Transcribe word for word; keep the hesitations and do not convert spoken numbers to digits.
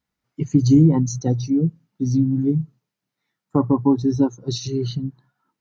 Effigy and statue, presumably for purposes of association.